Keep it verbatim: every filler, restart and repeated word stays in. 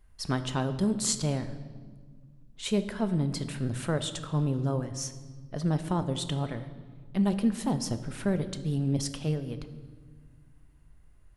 My child, don't stare. She had covenanted from the first to call me Lois, as my father's daughter, and I confess I preferred it to being Miss Caleid.